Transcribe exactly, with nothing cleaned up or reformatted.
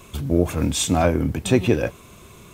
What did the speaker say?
water and snow in particular.